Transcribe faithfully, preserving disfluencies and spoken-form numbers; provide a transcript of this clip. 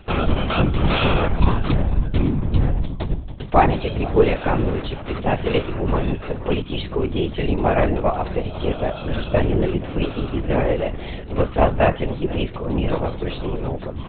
Память о Григории Хановиче, писателя и гуманиста, политического деятеля и морального авторитета, гражданина Литвы и Израиля, воссоздателя еврейского мира Восточной Европы.